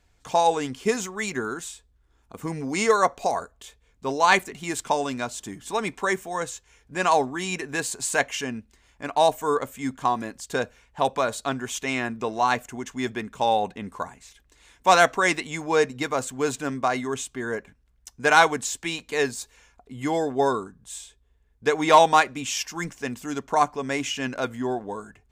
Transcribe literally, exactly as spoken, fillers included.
calling his readers, of whom we are a part, the life that he is calling us to. So let me pray for us, then I'll read this section and offer a few comments to help us understand the life to which we have been called in Christ. Father, I pray that you would give us wisdom by your Spirit, that I would speak as your words, that we all might be strengthened through the proclamation of your word.